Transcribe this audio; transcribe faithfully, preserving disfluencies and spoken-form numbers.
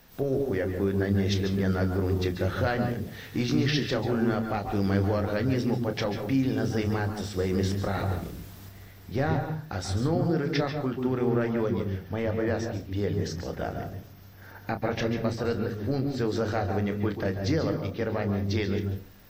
Похуй, якую нанеслі мне на грунце кахання, і знішчыць агульную апатыю майго арганізму пачаў пільна займацца сваімі справамі. Я асноўны рычаг культуры ў раёне, мае абавязкі вельмі складанымі. Апрача непасрэдных функцыяў загадвання культаддзелам і кіравання дзейнасцю